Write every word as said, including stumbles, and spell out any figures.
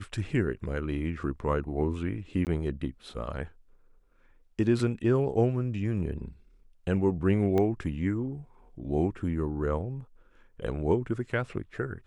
"To hear it, my liege," replied Wolsey, heaving a deep sigh. "It is an ill-omened union, and will bring woe to you, woe to your realm, and woe to the Catholic Church."